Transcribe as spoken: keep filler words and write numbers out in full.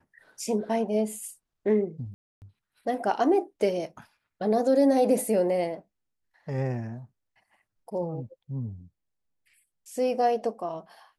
心配です。うん。うん。なんか雨って侮れないですよね。ええ、なん、こう、うん。水害とか、